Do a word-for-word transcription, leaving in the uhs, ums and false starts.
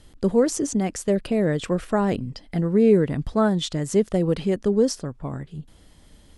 The horses next their carriage were frightened and reared and plunged as if they would hit the Whistler party.